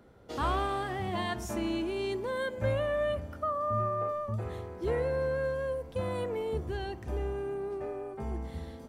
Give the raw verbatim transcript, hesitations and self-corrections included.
I have seen a miracle. You gave me the clue